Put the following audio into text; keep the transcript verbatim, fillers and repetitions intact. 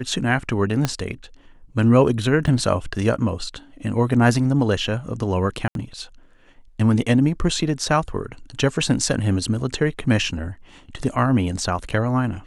Soon afterward in the state, Monroe exerted himself to the utmost in organizing the militia of the lower counties, and when the enemy proceeded southward, Jefferson sent him as military commissioner to the army in South Carolina.